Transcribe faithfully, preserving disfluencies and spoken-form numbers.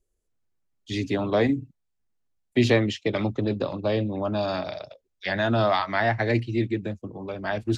جي تي اونلاين. مفيش اي مشكله، ممكن نبدا اونلاين. وانا يعني انا معايا حاجات كتير جدا في الاونلاين، معايا فلوس